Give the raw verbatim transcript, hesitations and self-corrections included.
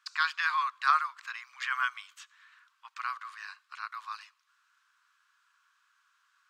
z každého daru, který můžeme mít, opravdově radovali.